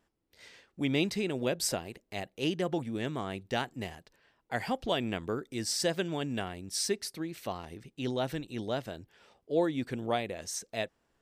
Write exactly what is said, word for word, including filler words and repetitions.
We maintain a website at A W M I dot net. Our helpline number is seven one nine, six three five, one one one one, or you can write us at